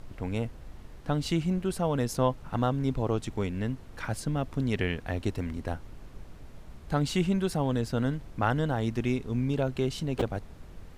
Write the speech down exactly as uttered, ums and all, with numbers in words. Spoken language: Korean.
통해 당시 힌두 사원에서 암 암리 벌어지고 있는 가슴 아픈 일을 알게 됩니다. 당시 힌두 사원에서는 많은 아이들이 은밀하게 신에게 바쳐